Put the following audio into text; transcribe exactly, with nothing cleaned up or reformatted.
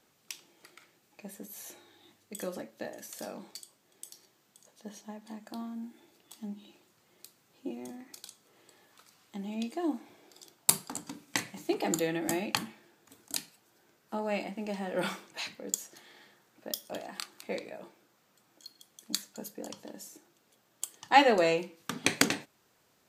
I guess it's, it goes like this. So put this side back on and here, and there you go. I think I'm doing it right. Oh wait, I think I had it wrong backwards. But oh yeah, here you go. It's supposed to be like this. Either way,